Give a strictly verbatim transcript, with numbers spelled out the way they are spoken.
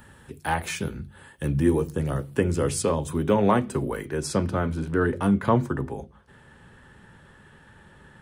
action and deal with thing our, things ourselves. We don't like to wait. It's sometimes it's very uncomfortable.